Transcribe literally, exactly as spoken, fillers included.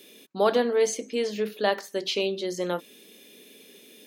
Modern recipes reflect the changes in availability.